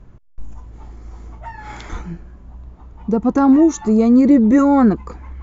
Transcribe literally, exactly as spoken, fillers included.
да потому что я не ребенок